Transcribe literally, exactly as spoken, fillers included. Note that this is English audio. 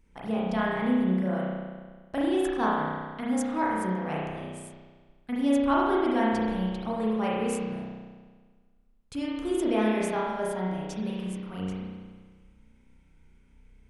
yet done anything good. But he is clever, and his heart is in the right place, and he has probably begun to paint only quite recently. Do please avail yourself of a Sunday to make his acquaintance.